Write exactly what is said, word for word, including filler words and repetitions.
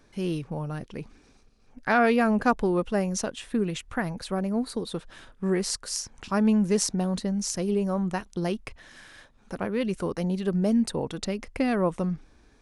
He more lightly. Our young couple were playing such foolish pranks, running all sorts of risks, climbing this mountain, sailing on that lake, that I really thought they needed a mentor to take care of them.